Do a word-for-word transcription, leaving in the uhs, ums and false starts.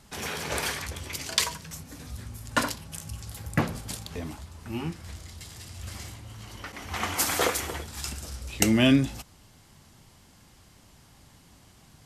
Tema. Mm? Cumin.